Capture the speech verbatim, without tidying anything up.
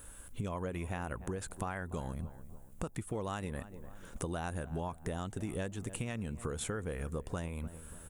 He already had a brisk fire going, but before lighting it, the lad had walked down to the edge of the canyon for a survey of the plain,